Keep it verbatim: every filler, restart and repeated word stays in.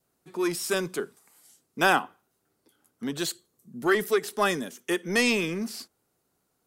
centered. Now, let me just briefly explain this. It means